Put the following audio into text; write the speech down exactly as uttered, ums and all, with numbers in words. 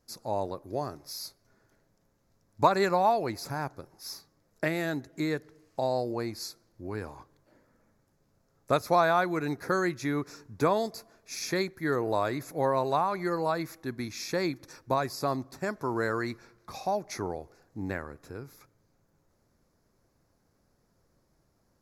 all at once. But it always happens, and it always will. That's why I would encourage you, don't shape your life or allow your life to be shaped by some temporary cultural narrative.